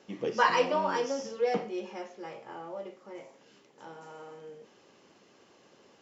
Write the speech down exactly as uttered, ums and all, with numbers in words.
but I know I know durian they have like uh what do you call that um